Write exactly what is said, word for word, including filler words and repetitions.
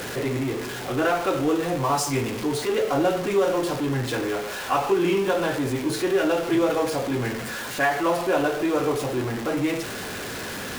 Category है। अगर आपका गोल है मास गेनिंग तो उसके लिए अलग प्री वर्कआउट सप्लीमेंट चलेगा। आपको लीन करना है फिजिक, उसके लिए अलग pre workout supplement, fat loss पे अलग प्री वर्कआउट सप्लीमेंट। पर ये